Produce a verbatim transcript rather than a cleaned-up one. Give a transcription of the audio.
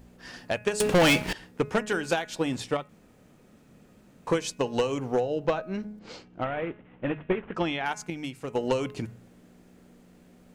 At this point, the printer is actually instructed to push the load roll button, all right? And it's basically asking me for the load configuration.